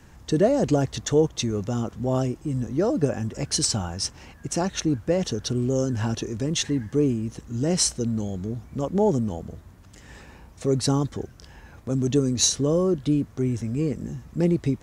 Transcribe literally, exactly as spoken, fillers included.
Today I'd like to talk to you about why in yoga and exercise it's actually better to learn how to eventually breathe less than normal, not more than normal. For example, when we're doing slow, deep breathing in, many people